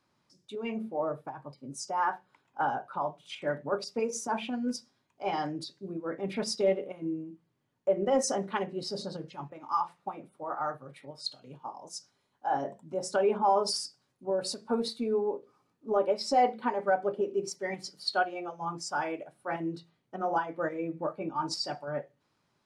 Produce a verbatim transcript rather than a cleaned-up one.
doing for faculty and staff uh, called shared workspace sessions. And we were interested in, in this and kind of use this as a jumping off point for our virtual study halls. Uh, the study halls were supposed to, like I said, kind of replicate the experience of studying alongside a friend in the library, working on separate